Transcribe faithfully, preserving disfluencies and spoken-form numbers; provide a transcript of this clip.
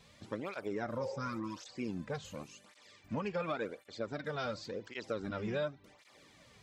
española, que ya roza los cien casos. Mónica Álvarez, se acercan las fiestas de Navidad